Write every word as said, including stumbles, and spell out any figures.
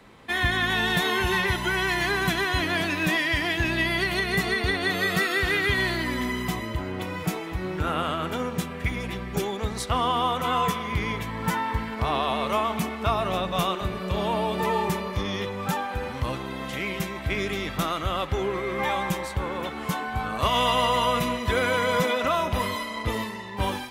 나는 피리 부는 사나이 바람 따라가는 도둑이 멋진 피리 하나 불면서